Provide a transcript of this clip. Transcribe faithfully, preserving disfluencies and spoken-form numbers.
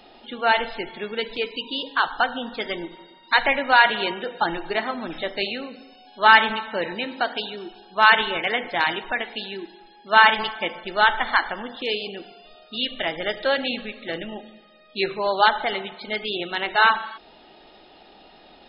వారి శత్రువుల చేతికి అప్పగించదను. అతడు వారి యందు అనుగ్రహం ఉంచకయు, వారిని కరుణింపకయు, వారి ఎడల జాలిపడకయు, వారిని కత్తివాత హతము చేయును. ఈ ప్రజలతో నీవిట్లనుము, యెహోవా సెలవిచ్చినది ఏమనగా,